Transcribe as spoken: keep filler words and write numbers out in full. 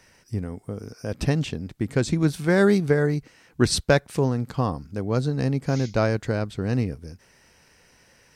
you know, uh, attention, because he was very, very respectful and calm. There wasn't any kind of diatribes or any of it.